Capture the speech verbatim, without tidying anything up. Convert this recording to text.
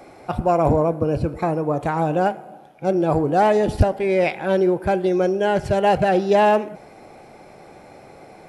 أخبره ربنا سبحانه وتعالى أنه لا يستطيع أن يكلم الناس ثلاثة أيام